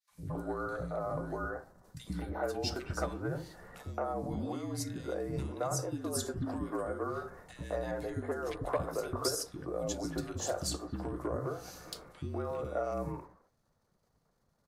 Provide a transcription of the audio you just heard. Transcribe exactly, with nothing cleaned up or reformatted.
where, uh, where the high voltage comes in. Uh, we will use a non-insulated screwdriver and a pair of proximate clips, uh, which is attached to the screwdriver. We'll um,